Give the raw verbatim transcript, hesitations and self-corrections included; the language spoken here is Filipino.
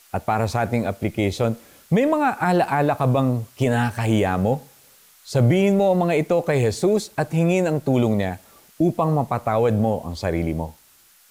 At para sa ating application, may mga alaala ka bang kinakahiya mo? Sabihin mo ang mga ito kay Jesus at hingin ang tulong niya upang mapatawad mo ang sarili mo.